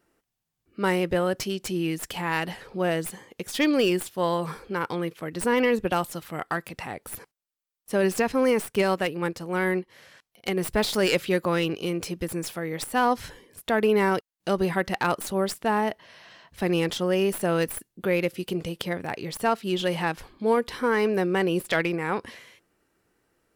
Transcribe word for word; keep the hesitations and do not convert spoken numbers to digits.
My ability to use C A D was extremely useful, not only for designers, but also for architects. So it is definitely a skill that you want to learn, and especially if you're going into business for yourself, starting out, it'll be hard to outsource that financially, so it's great if you can take care of that yourself. You usually have more time than money starting out.